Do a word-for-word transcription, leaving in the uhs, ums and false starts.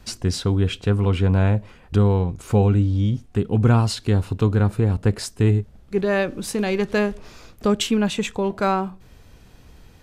Ty jsou ještě vložené do folií, ty obrázky a fotografie a texty. Kde si najdete to, čím naše školka